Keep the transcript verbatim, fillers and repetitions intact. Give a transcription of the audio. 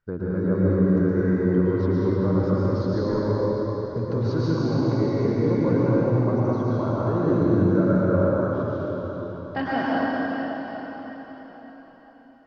del medio ambiente, yo siento toda la situación. Entonces, como que entiendo por esa parte de su parte y intentar ayudar. Ajá.